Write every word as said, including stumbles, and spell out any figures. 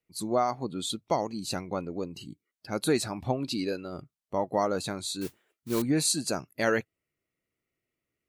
族啊或者是暴力相关的问题。他最常抨击的呢，包括了像是纽约市长 Eric